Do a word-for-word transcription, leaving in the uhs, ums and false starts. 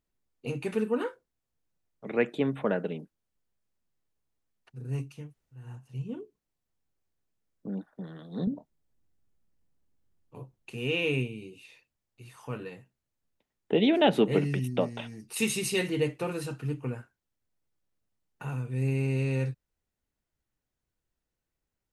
¿En qué película? Requiem for a Dream. ¿Requiem for a Dream? Uh-huh. Ok. Híjole. Te di una super el... pistota. Sí, sí, sí, el director de esa película. A ver.